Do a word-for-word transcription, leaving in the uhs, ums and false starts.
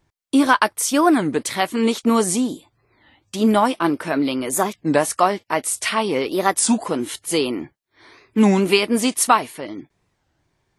Ihre Aktionen betreffen nicht nur sie. Die Neuankömmlinge sollten das Gold als Teil ihrer Zukunft sehen. Nun werden sie zweifeln.